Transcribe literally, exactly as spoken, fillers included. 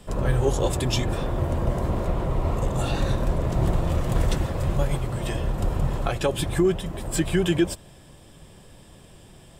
Ein Hoch auf den Jeep. Meine Güte. Ich glaube, Security, Security gibt's.